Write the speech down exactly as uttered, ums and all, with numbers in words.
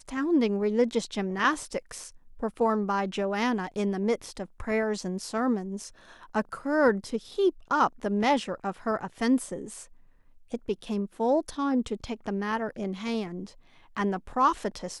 astounding religious gymnastics performed by Joanna in the midst of prayers and sermons occurred to heap up the measure of her offenses. It became full time to take the matter in hand, and the prophetess